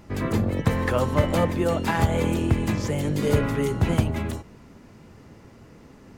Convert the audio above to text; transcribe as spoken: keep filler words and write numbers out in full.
Cover up your eyes and everything.